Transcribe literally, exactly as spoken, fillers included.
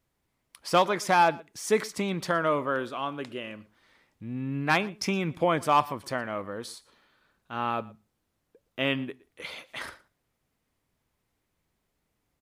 Celtics had sixteen turnovers on the game, nineteen points off of turnovers. Uh, and